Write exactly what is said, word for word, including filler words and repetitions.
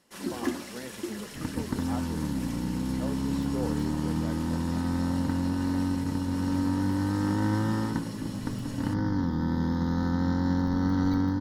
branches in the people's opportunity tells the story of their lifetime.